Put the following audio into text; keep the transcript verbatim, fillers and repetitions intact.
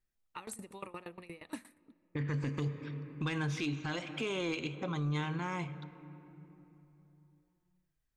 A ver si te puedo robar alguna idea. Bueno, sí, sabes que esta mañana